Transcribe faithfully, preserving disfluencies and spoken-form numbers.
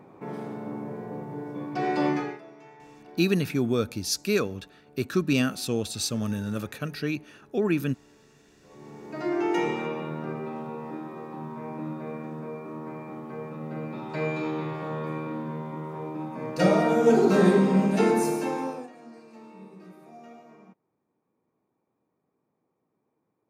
Even if your work is skilled, it could be outsourced to someone in another country or even Darling, it's